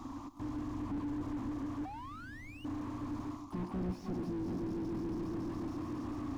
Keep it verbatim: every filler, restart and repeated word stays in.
Сергей.